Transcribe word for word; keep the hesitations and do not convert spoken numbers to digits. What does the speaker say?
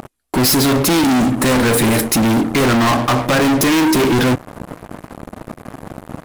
Queste sottili terre fertili erano apparentemente irraggiungibili